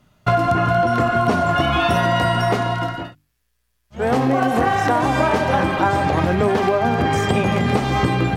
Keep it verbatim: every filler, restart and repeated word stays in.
Tell me what's out, and I wanna know what's in.